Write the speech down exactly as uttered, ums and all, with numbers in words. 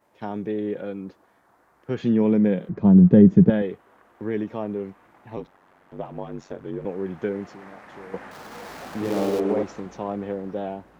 can be, and pushing your limit kind of day to day really kind of helps that mindset that you're not really doing too much, or you know, wasting time here and there.